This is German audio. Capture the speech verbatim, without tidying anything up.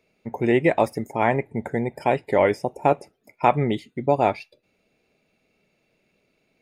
ein Kollege aus dem Vereinigten Königreich geäußert hat, haben mich überrascht.